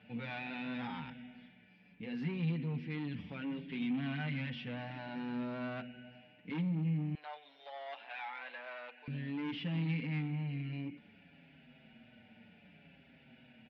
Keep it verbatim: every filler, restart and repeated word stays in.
باع يزيد في الخلق ما يشاء إن الله على كل شيء